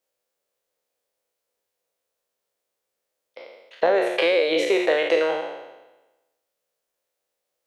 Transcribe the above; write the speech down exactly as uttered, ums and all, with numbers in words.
¿Sabes qué? Y es que también tenemos